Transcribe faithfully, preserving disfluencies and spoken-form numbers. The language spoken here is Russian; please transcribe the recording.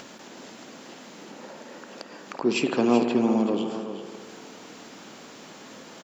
включи канал тима морозов